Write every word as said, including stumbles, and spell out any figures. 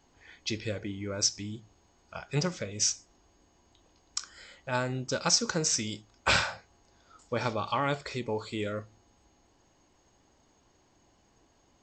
G P I B U S B uh, interface. And uh, as you can see, we have an R F cable here.